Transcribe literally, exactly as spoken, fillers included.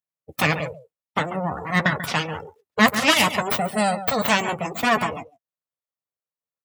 家里等我，然后把我杀了。然后其他的同学是住在那边，所有的人